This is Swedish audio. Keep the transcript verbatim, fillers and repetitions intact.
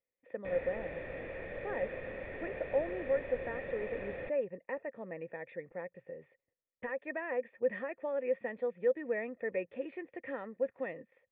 similar brands. Plus, Quince only works with factories that use safe and ethical manufacturing practices. Pack your bags with high-quality essentials you'll be wearing for vacations to come with Quince.